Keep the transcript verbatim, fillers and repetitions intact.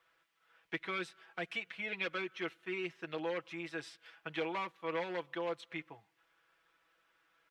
Because I keep hearing about your faith in the Lord Jesus and your love for all of God's people.